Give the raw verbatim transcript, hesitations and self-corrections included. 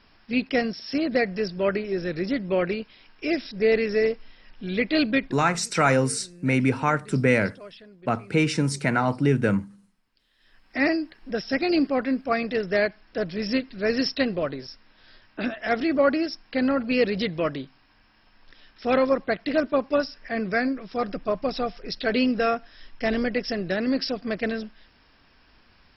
we can say that this body is a rigid body if there is a little bit... Life's trials may be hard to bear, but patience can outlive them. And the second important point is that the rigid, resistant bodies. Every body cannot be a rigid body. For our practical purpose and when for the purpose of studying the kinematics and dynamics of mechanism,